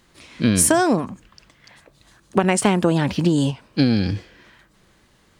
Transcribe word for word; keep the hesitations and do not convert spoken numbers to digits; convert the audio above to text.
ซึ่งวันไนท์สแตนด์ตัวอย่างที่ดี